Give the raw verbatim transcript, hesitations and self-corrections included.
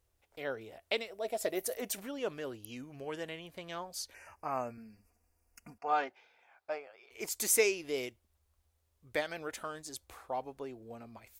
area. And it, like I said, it's it's really a milieu more than anything else. Um, but uh, it's to say that Batman Returns is probably one of my